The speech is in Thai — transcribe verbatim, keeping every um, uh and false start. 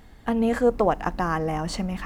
อันนี้คือตรวจอาการแล้วใช่ไหมคะ